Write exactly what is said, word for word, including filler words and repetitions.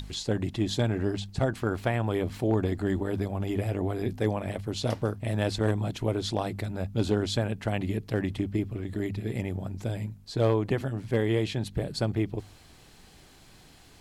There's thirty-two senators. It's hard for a family of four to agree where they want to eat at or what they want to have for supper, and that's very much what it's like in the Missouri Senate, trying to get thirty-two people to agree to any one thing. So different variations. Some people